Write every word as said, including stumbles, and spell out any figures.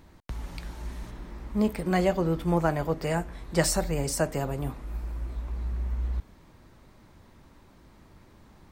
Nik nahiago dut modan egotea, jazarria izatea baino.